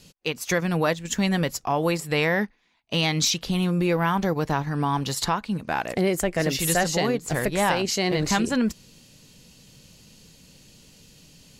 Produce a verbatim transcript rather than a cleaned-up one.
it's driven a wedge between them. It's always there. And she can't even be around her without her mom just talking about it. And it's like an so obsession, she just avoids her. A fixation. Yeah. It and becomes she... an